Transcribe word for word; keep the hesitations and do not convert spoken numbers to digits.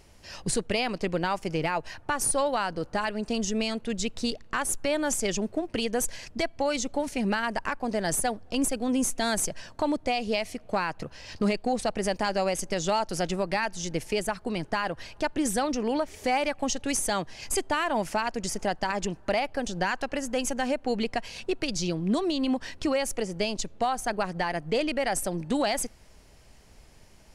O Supremo Tribunal Federal passou a adotar o entendimento de que as penas sejam cumpridas depois de confirmada a condenação em segunda instância, como o T R F quatro. No recurso apresentado ao S T J, os advogados de defesa argumentaram que a prisão de Lula fere a Constituição. Citaram o fato de se tratar de um pré-candidato à presidência da República e pediam, no mínimo, que o ex-presidente possa aguardar a deliberação do S T J